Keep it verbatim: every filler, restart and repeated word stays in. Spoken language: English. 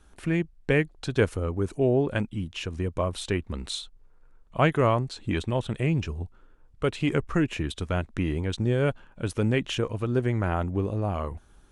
Fleet begged to differ with all and each of the above statements. I grant he is not an angel, but he approaches to that being as near as the nature of a living man will allow.